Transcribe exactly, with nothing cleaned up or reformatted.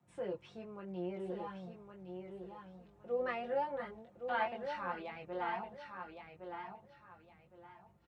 สื่อพิมพ์วันนี้หรือยังพิมพ์วันนี้หรือยังรู้ไหมเรื่องนั้นกลายเป็นข่าวใหญ่ไปแล้วเป็นข่าวใหญ่ไปแล้วข่าวใหญ่ไปแล้ว